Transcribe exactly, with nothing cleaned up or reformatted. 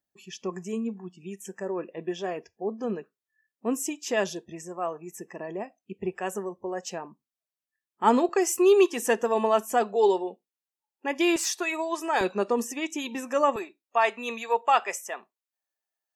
что где-нибудь вице-король обижает подданных, он сейчас же призывал вице-короля и приказывал палачам: «А ну-ка, снимите с этого молодца голову! Надеюсь, что его узнают на том свете и без головы, по одним его пакостям!»